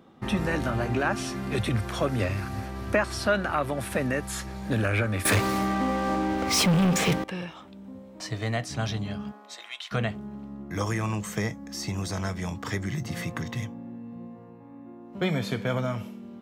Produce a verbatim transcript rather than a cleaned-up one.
Tunnel dans la glace est une première. Personne avant Fenetz ne l'a jamais fait. Simon me fait peur. C'est Fenetz l'ingénieur. C'est lui qui connaît. L'aurions-nous fait si nous en avions prévu les difficultés? Oui, monsieur Perlin.